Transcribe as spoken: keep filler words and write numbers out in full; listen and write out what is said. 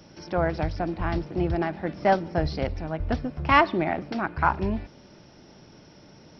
stores are sometimes, and even I've heard sales associates are like, this is cashmere, it's not cotton.